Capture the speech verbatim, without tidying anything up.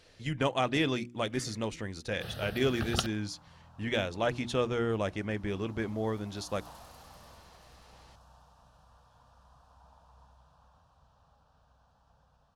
you don't ideally like this is no strings attached. Ideally, this is you guys like each other. Like it may be a little bit more than just like.